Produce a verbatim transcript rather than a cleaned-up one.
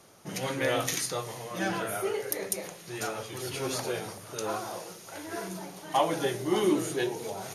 One man yeah. can stop a whole lot. Yeah. The, uh, interesting. The, how would they move it?